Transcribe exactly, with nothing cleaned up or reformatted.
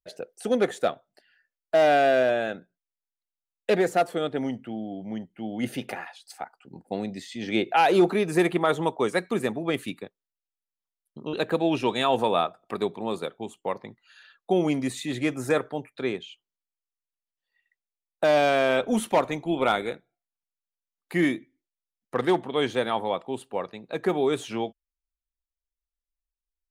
esta. Segunda questão. Uh, a Bessat foi ontem muito, muito eficaz, de facto, com o índice X G. Ah, e eu queria dizer aqui mais uma coisa. É que, por exemplo, o Benfica acabou o jogo em Alvalade, perdeu por um a zero com o Sporting, com o índice X G de zero vírgula três. Uh, o Sporting Clube Braga, que perdeu por dois a zero em Alvalade com o Sporting, acabou esse jogo